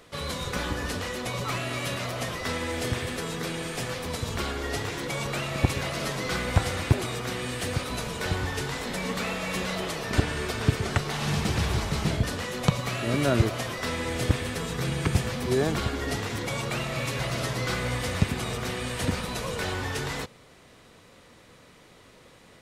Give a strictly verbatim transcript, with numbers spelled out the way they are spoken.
Bien, Alex. Bien.